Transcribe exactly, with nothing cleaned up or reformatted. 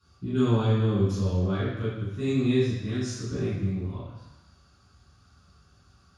You know, I know it's all right, but the thing is against the banking laws.